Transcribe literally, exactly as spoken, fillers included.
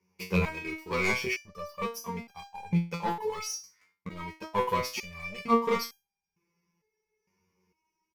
végtelen erőforrás, és mutathatsz, amit, amit te akarsz, meg amit te akarsz csinálni, akkor az